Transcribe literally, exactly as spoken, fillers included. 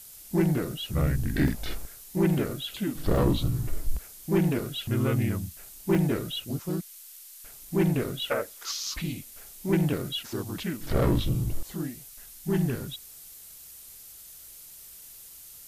Windows ninety-eight, Windows two thousand, Windows Millennium, Windows Wither, Windows X P, Windows Server two thousand three, Windows